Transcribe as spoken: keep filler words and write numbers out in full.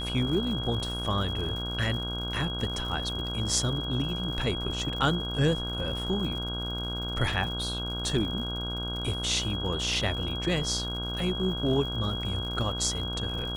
If you really want to find her, an advertisement in some leading paper should unearth her for you. Perhaps, too, if she was shabbily dressed, a reward might be a godsend to her.